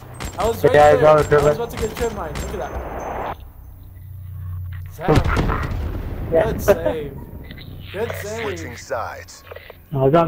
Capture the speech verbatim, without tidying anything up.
I was right yeah, there. I, I was about to get trip mine. Look at that. Damn. Good save. Good save. Switching sides. Oh, I got